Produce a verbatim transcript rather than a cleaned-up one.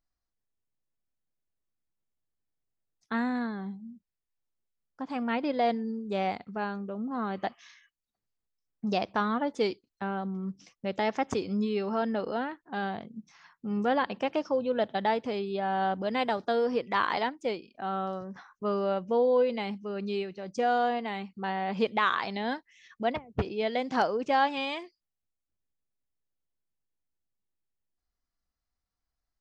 À, có thang máy đi lên, dạ vâng đúng rồi. Tại dạ có đó chị. Ờm, người ta phát triển nhiều hơn nữa. Ờ, với lại các cái khu du lịch ở đây thì ờ, bữa nay đầu tư hiện đại lắm chị. Ờ, vừa vui này, vừa nhiều trò chơi này, mà hiện đại nữa. Bữa nay chị lên thử chơi nhé.